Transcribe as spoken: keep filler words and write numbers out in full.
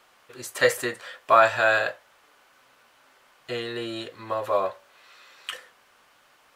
is tested by her ailing mother.